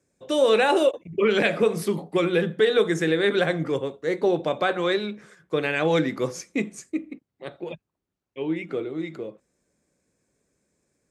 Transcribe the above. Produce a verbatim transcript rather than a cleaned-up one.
Todo dorado y con, la- con su, con el pelo que se le ve blanco. Es como Papá Noel con anabólicos. Sí, sí. Me acuerdo. Lo ubico, lo ubico.